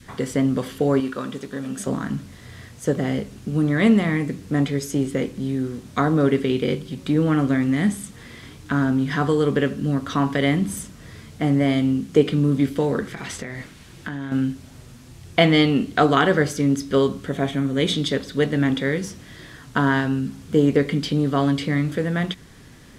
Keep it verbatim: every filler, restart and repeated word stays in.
practice in before you go into the grooming salon, so that when you're in there, the mentor sees that you are motivated, you do want to learn this, um, you have a little bit of more confidence, and then they can move you forward faster. Um, and then a lot of our students build professional relationships with the mentors. Um, they either continue volunteering for the mentor,